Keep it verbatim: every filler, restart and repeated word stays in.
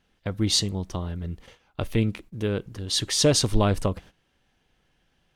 every single time. And I think the the success of LiveTalk